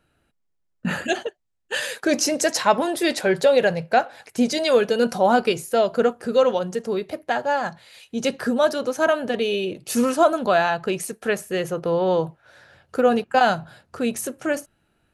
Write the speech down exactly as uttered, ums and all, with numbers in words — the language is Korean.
그 진짜 자본주의 절정이라니까? 디즈니 월드는 더하게 있어. 그러, 그거를 먼저 도입했다가, 이제 그마저도 사람들이 줄을 서는 거야. 그 익스프레스에서도. 그러니까 그 익스프레스